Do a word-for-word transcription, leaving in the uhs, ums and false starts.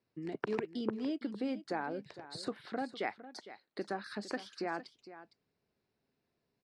yw'r unig fedal swffragét gyda chysylltiad